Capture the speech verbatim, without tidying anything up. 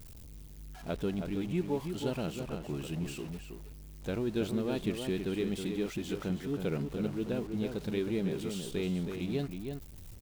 А то не приведи Бог заразу какую занесут. Второй дознаватель, все это время сидевший за компьютером, понаблюдав некоторое время за состоянием клиента,